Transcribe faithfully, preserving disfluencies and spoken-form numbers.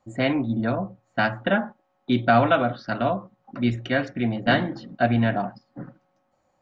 Vicent Guilló, sastre, i Paula Barceló visqué els primers anys a Vinaròs.